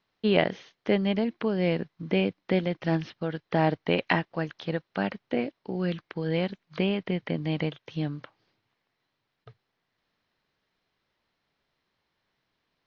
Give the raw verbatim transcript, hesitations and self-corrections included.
¿Querías tener el poder de teletransportarte a cualquier parte o el poder de detener el tiempo?